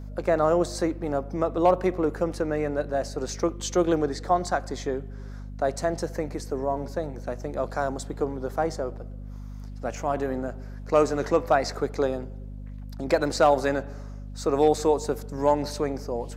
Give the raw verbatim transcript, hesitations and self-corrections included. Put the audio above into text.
Again, I always see, you know, a lot of people who come to me and that they're sort of stru struggling with this contact issue, they tend to think it's the wrong thing. They think, okay, I must be coming with the face open. So they try doing the, closing the club face quickly and, and get themselves in a, sort of all sorts of wrong swing thoughts.